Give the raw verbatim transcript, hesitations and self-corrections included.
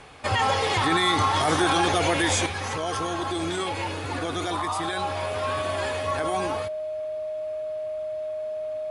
যিনি ভারতীয় জনতা পার্টির সহসভাপতি উনিও গতকালকে ছিলেন এবং